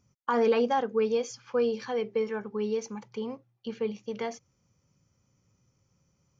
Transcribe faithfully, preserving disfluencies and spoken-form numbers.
Adelaida Argüelles fue hija de Pedro Argüelles Martín y Felicitas Esteban.